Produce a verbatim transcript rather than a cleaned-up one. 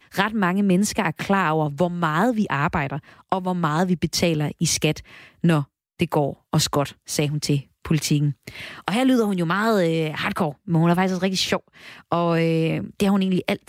ret mange mennesker er klar over, hvor meget vi arbejder, og hvor meget vi betaler i skat, når det går os godt, sagde hun til Politikken. Og her lyder hun jo meget øh, hardcore, men hun er faktisk rigtig sjov. Og øh, det har hun egentlig alt